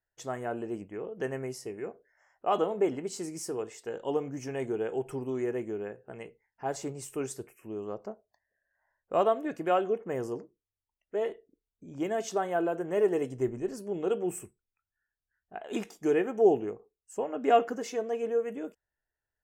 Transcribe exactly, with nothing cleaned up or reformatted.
açılan yerlere gidiyor. Denemeyi seviyor. Ve adamın belli bir çizgisi var işte. Alım gücüne göre, oturduğu yere göre. Hani her şeyin historisi de tutuluyor zaten. Ve adam diyor ki bir algoritma yazalım. Ve yeni açılan yerlerde nerelere gidebiliriz bunları bulsun. Yani ilk görevi bu oluyor. Sonra bir arkadaşı yanına geliyor ve diyor ki